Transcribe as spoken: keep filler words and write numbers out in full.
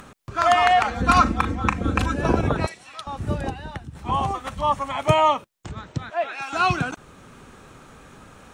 نتواصل مع بعض.